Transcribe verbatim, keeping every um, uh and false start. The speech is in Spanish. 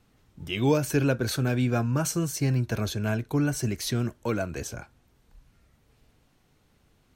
Llegó a ser la persona viva más anciana internacional con la selección holandesa.